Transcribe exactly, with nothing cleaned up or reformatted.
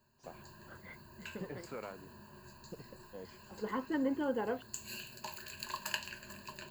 صح. ايه السرعة دي؟ ماشي. اصل حاسه ان انت ما تعرفش